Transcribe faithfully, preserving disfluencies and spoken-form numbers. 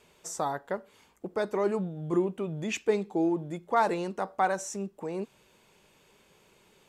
saca, o petróleo bruto despencou de quarenta para cinquenta